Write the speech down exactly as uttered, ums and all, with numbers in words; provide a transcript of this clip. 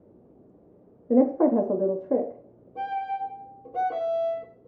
The next part has a little trick.